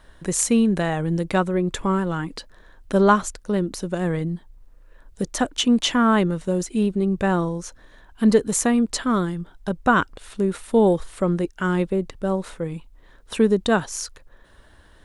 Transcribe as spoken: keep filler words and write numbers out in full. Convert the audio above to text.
The scene there in the gathering twilight, the last glimpse of Erin, the touching chime of those evening bells, and at the same time a bat flew forth from the ivied belfry, through the dusk.